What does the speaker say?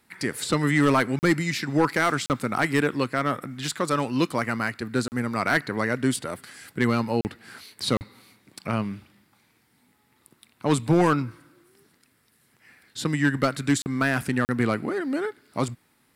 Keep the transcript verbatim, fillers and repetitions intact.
active. Some of you are like, well, maybe you should work out or something. I get it. Look, I don't, just because I don't look like I'm active doesn't mean I'm not active. Like, I do stuff. But anyway, I'm old. So, um, I was born, some of you are about to do some math and you're going to be like, wait a minute. I was